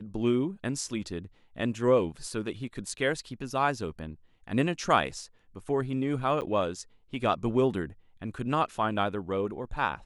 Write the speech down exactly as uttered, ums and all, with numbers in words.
blew and sleeted, and drove so that he could scarce keep his eyes open, and in a trice, before he knew how it was, he got bewildered, and could not find either road or path.